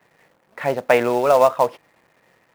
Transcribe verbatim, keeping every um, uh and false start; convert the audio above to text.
ใครจะไปรู้เราว่าเขา